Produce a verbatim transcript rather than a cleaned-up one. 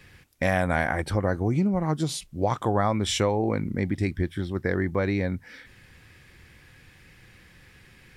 And I, I told her, I go, well, you know what? I'll just walk around the show and maybe take pictures with everybody. And